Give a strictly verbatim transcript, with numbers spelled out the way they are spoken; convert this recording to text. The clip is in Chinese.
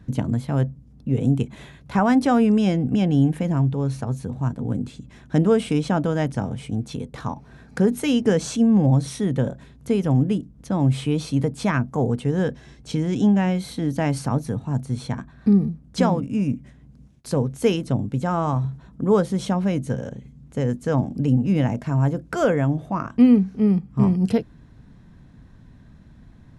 讲的稍微远一点，台湾教育面面临非常多少子化的问题，很多学校都在找寻解套。可是这一个新模式的这种力这种学习的架构，我觉得其实应该是在少子化之下，嗯，教育走这一种比较，如果是消费者的这种领域来看的话，就个人化，嗯嗯嗯，可以。